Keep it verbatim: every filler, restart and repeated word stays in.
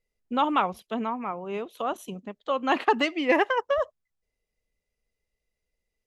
Normal, super normal. Eu sou assim o tempo todo na academia.